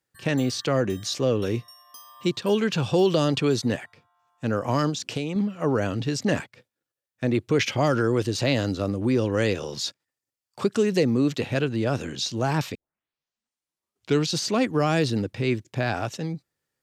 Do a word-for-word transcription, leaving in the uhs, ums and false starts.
Kenny started slowly. He told her to hold on to his neck, and her arms came around his neck, and he pushed harder with his hands on the wheel rails. Quickly they moved ahead of the others, laughing. There was a slight rise in the paved path, and